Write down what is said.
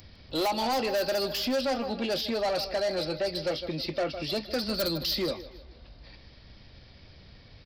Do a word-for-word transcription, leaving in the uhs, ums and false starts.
La memòria de traducció és la recopilació de les cadenes de text dels principals projectes de traducció.